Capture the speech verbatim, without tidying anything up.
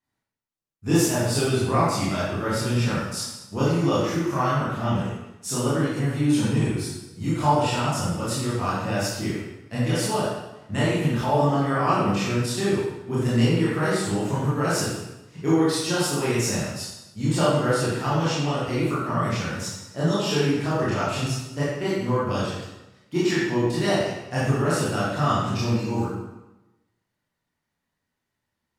This episode is brought to you by Progressive Insurance. Whether you love true crime or comedy, celebrity interviews or news, you call the shots on what's in your podcast queue. And guess what? Now you can call them on your auto insurance too, with the Name Your Price tool from Progressive. It works just the way it sounds. You tell Progressive how much you want to pay for car insurance, and they'll show you coverage options that fit your budget. Get your quote today at progressive dot com to join the over